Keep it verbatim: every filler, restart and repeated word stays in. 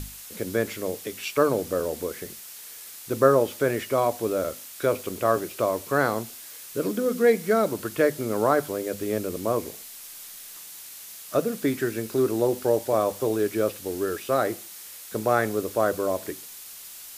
conventional external barrel bushing. The barrel's finished off with a custom target style crown that'll do a great job of protecting the rifling at the end of the muzzle. Other features include a low profile fully adjustable rear sight combined with a fiber optic